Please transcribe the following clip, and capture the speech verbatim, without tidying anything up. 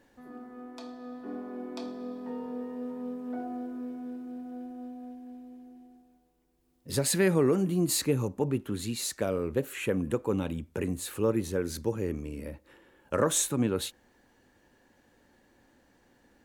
Za svého londýnského pobytu získal ve všem dokonalý princ Florizel z Bohémie roztomilost